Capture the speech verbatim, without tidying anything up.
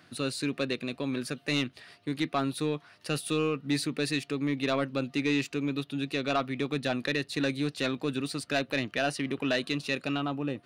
सौ अस्सी रुपये देखने को मिल सकते हैं, क्योंकि पाँच सौ छः सौ बीस रुपये से स्टॉक में गिरावट बनती गई स्टॉक में। दोस्तों जो कि अगर आप वीडियो को जानकारी अच्छी लगी हो चैनल को जरूर सब्सक्राइब करें, प्यारा से वीडियो को लाइक एंड शेयर करना ना भूलें।